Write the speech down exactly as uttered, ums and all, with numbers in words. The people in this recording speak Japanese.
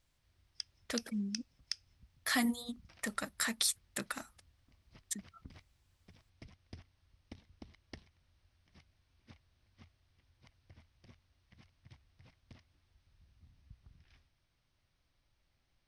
特にカニとかカキとか。